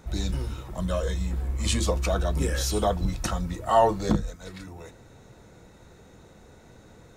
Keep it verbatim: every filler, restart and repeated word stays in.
been mm. on the uh, issues of drug abuse, yes. so that we can be out there and everywhere.